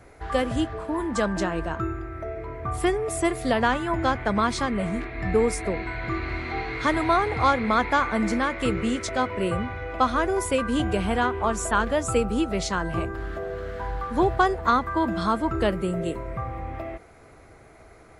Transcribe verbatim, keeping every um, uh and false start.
कर ही खून जम जाएगा। फिल्म सिर्फ लड़ाइयों का तमाशा नहीं दोस्तों, हनुमान और माता अंजना के बीच का प्रेम पहाड़ों से भी गहरा और सागर से भी विशाल है। वो पल आपको भावुक कर देंगे।